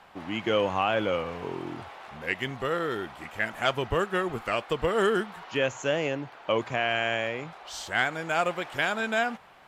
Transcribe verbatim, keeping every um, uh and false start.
We go high-low. Megan Berg. You can't have a burger without the Berg. Just saying. Okay. Shannon out of a cannon and...